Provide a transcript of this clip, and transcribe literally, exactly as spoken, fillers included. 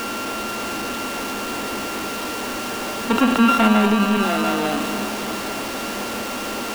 Это тихо, она любимая моя.